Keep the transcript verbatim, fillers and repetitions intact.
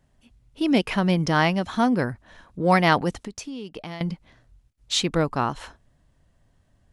He may come in dying of hunger, worn out with fatigue, and—" She broke off.